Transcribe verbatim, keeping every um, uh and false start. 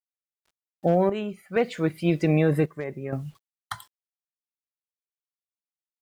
Only Switch received a music video.